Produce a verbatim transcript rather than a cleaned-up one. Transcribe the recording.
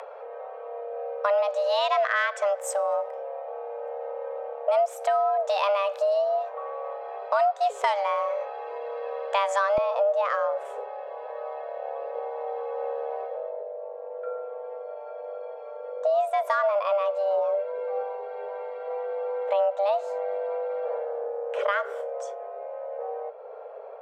Und mit jedem Atemzug nimmst du die Energie und die Fülle der Sonne in dir auf. Diese Sonnenenergie bringt Licht, Kraft